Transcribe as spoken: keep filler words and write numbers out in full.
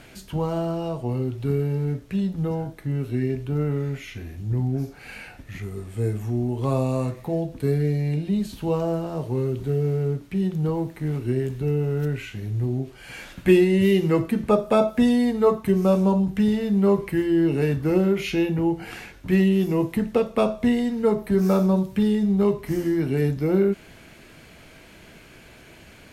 Histoire de Pinot, curé de chez nous, je vais vous raconter l'histoire de Pinot, curé de chez nous. Pinot, cu papa, Pinot, cu maman, Pinot, curé de chez nous. Pinot, cu papa, Pinot, cu maman, Pinot, curé de